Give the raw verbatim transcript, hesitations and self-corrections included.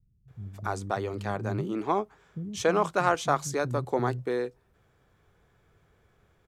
از بیان کردن اینها، شناخت هر شخصیت و کمک به